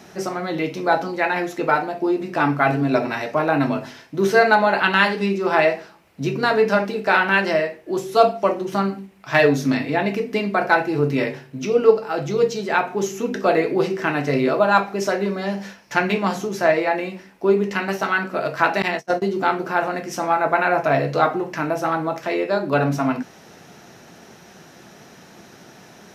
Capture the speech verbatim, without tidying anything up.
के समय में लेटरिन बाथरूम जाना है, उसके बाद में कोई भी काम काज में लगना है, पहला नंबर। दूसरा नंबर, अनाज भी जो है, जितना भी धरती का अनाज है वो सब प्रदूषण है उसमें, यानी कि तीन प्रकार की होती है। जो लोग जो चीज़ आपको सूट करे वही खाना चाहिए। अगर आपके शरीर में ठंडी महसूस है, यानी कोई भी ठंडा सामान खाते हैं, सर्दी जुकाम बुखार होने की संभावना बना रहता है, तो आप लोग ठंडा सामान मत खाइएगा, गर्म सामान